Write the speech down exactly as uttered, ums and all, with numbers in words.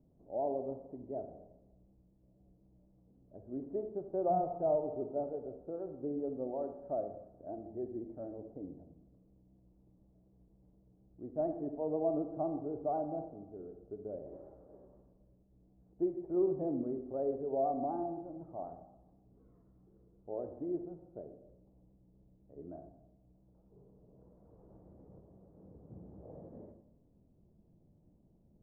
all of us together, as we seek to fit ourselves the better to serve Thee and the Lord Christ and His eternal kingdom. We thank Thee for the one who comes as Thy messenger today. Speak through him, we pray, to our minds and hearts. For Jesus' sake, amen.